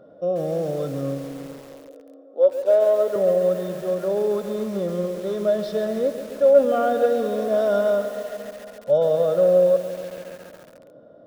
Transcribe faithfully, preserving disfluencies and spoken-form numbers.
وقالوا لجلودهم لم شهدتم علينا قالوا